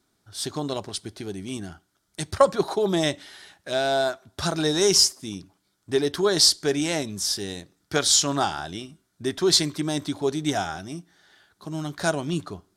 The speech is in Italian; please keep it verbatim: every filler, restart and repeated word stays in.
secondo la prospettiva divina. È proprio come eh, parleresti delle tue esperienze personali, dei tuoi sentimenti quotidiani, con un caro amico.